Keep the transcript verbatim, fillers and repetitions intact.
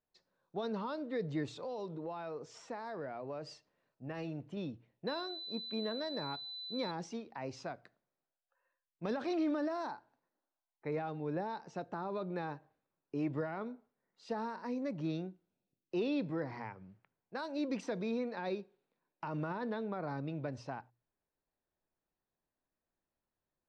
one hundred years old while Sarah was ninety nang ipinanganak niya si Isaac. Malaking himala! Kaya mula sa tawag na Abram, siya ay naging Abraham, na ang ibig sabihin ay ama ng maraming bansa.